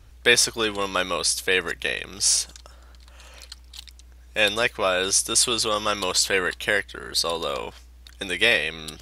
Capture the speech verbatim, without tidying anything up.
basically one of my most favorite games. And likewise, this was one of my most favorite characters, although in the game,